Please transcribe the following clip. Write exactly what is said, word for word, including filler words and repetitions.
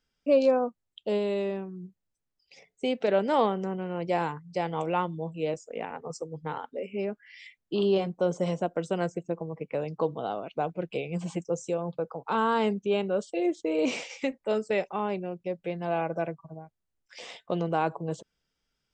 Y yo, em, sí, pero no, no, no, no, ya, ya no hablamos y eso, ya no somos nada, le dije yo. Y entonces esa persona sí fue como que quedó incómoda, ¿verdad? Porque en esa situación fue como, ah, entiendo, sí, sí. Entonces, ay, no, qué pena la verdad recordar cuando andaba con ese.